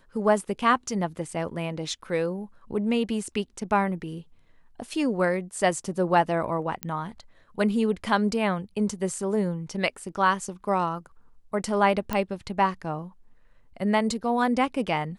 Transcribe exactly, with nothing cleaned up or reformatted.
who was the captain of this outlandish crew, would maybe speak to Barnaby, a few words as to the weather or what not, when he would come down into the saloon to mix a glass of grog or to light a pipe of tobacco, and then to go on deck again,